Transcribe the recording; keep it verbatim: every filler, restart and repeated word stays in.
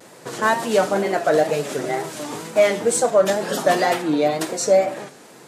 Happy ako na napalagay ko na. And gusto ko na nakita lagi yan kasi